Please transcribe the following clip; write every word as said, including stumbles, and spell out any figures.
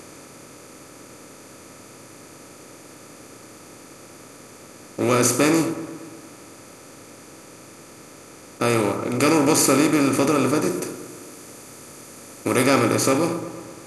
واسباني. ايوه، جاله البص صليبي الفترة اللي فاتت ورجع من الإصابة.